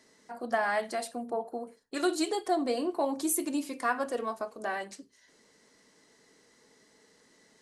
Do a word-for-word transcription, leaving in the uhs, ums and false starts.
faculdade, acho que um pouco iludida também com o que significava ter uma faculdade.